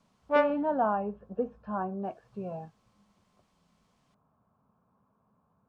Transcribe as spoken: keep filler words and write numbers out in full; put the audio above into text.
Staying alive this time next year.